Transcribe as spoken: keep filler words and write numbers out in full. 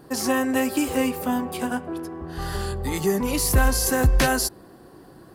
زندگی حیفم کرد دیگه نیست دست دست